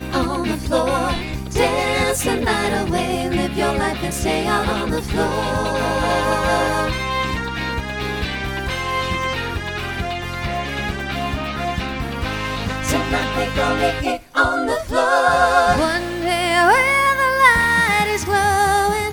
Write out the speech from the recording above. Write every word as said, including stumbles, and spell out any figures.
On the floor, dance the night away, live your life and stay out on the floor. Tonight we're gonna get on the floor. One day where the light is glowing,